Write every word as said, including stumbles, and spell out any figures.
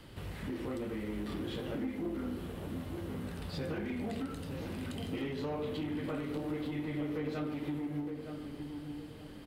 Des fois, il y avait sept à huit couples. sept à huit couples. Et les autres qui n'étaient pas des couples, qui étaient des paysans, qui étaient des paysans.